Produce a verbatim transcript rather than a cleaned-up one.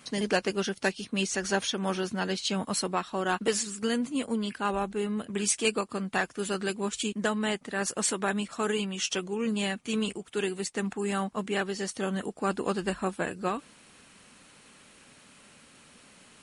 dlatego że w takich miejscach zawsze może znaleźć się osoba chora. Bezwzględnie unikałabym bliskiego kontaktu z odległości do metra z osobami chorymi, szczególnie tymi, u których występują objawy ze strony układu oddechowego.